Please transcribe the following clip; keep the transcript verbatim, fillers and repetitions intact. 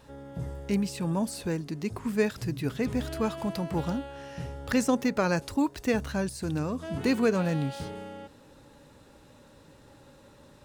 Émission mensuelle de découverte du répertoire contemporain, présentée par la troupe théâtrale sonore des Voix dans la nuit.